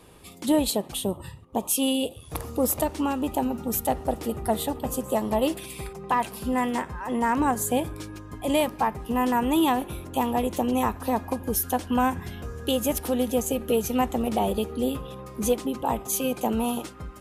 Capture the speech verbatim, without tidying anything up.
જોઈ શકશો। પછી પુસ્તકમાં બી તમે પુસ્તક પર ક્લિક કરશો પછી ત્યાં આગળ પાઠના નામ આવશે, એટલે પાઠના નામ નહીં આવે, ત્યાં આગળ તમને આખે આખું પુસ્તકમાં પેજ જ ખોલી જશે। પેજમાં તમે ડાયરેક્ટલી જે બી પાઠ છે તમે